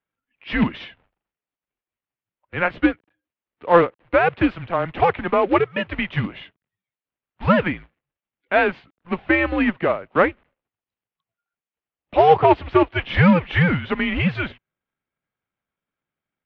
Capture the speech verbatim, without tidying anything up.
Jewish. And I spent our baptism time talking about what it meant to be Jewish. Living as the family of God, right? Paul calls himself the Jew of Jews. I mean, he's just